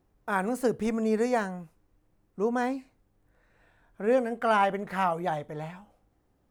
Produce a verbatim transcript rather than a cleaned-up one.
อ่านหนังสือพิมพ์นี้หรือยังรู้ไหมเรื่องนั้นกลายเป็นข่าวใหญ่ไปแล้ว